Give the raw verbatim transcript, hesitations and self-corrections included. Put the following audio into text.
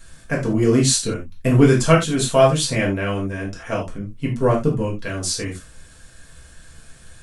At the wheel he stood, and with a touch of his father's hand now and then to help him, he brought the boat down safely.